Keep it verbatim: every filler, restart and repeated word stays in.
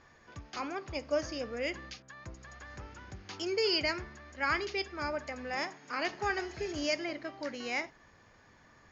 Amount negotiable. இந்த இடம் ராணிப்பேட் மாவட்டம்ல அரக்கோணம்க்கு நியர்ல இருக்கக்கூடிய